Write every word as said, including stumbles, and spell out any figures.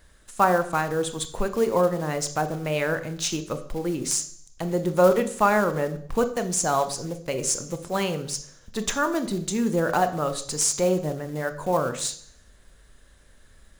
firefighters was quickly organized by the mayor and chief of police, and the devoted firemen put themselves in the face of the flames, determined to do their utmost to stay them in their course.